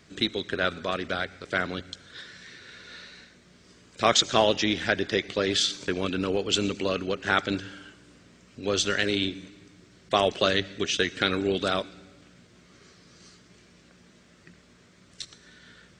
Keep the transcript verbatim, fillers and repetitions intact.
people could have the body back, the family. Toxicology had to take place. They wanted to know what was in the blood, what happened. Was there any foul play, which they kind of ruled out.